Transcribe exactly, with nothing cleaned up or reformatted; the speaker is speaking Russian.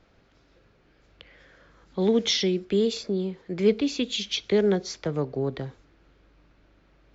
лучшие песни две тысячи четырнадцатого года